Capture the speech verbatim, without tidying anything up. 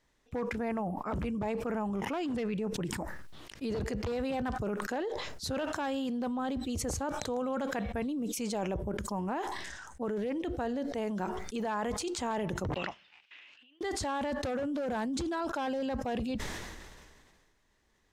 போட்டுருவேனோ அப்படின்னு பயப்படுறவங்களுக்குலாம் இந்த வீடியோ பிடிக்கும். இதற்கு தேவையான பொருட்கள்: சுரைக்காயை இந்த மாதிரி பீசஸாக தோலோடு கட் பண்ணி மிக்சி ஜாரில் போட்டுக்கோங்க. ஒரு ரெண்டு பல்லு தேங்காய், இதை அரைச்சி சாறு எடுக்க போகிறோம். இந்த சாறை தொடர்ந்து ஒரு அஞ்சு நாள் காலையில் பருகி